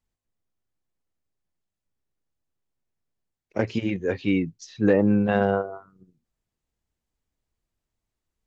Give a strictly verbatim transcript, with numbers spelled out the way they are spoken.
اكيد اكيد، لان